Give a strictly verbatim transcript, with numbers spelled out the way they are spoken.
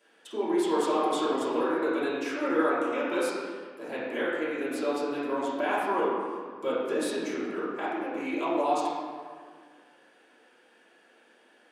School resource officer was alerted of an intruder on campus that had barricaded themselves in the girls' bathroom. But this intruder happened to be a lost